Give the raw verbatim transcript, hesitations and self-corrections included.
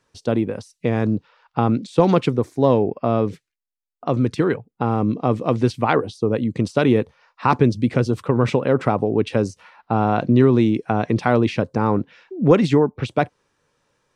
study this. And um, so much of the flow of of material um, of of this virus, so that you can study it, happens because of commercial air travel, which has uh, nearly uh, entirely shut down. What is your perspective?